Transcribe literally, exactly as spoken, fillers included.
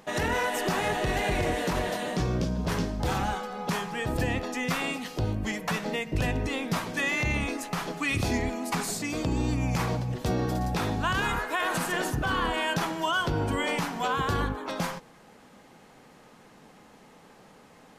That's my baby. I've been reflecting, we've been neglecting the things we used to see. Life passes by and I'm wondering why.